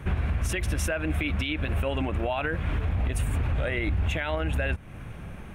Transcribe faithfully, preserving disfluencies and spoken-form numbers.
six to seven feet deep and fill them with water. It's a challenge that is